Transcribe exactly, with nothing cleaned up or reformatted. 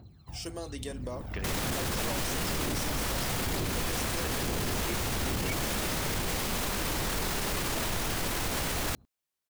Chemin des Galbas.